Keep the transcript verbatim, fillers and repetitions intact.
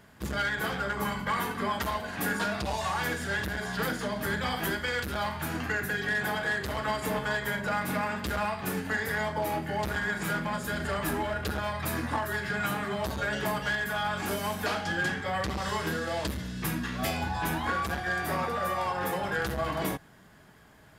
Say that they want back come up. They say, oh, I say this dress up in a baby black. Me begin at the corner so me get a contact. Me hear about police, them a set a roadblock. Original road, they come in as up. That take a run road the road. They take it on the road, road the road.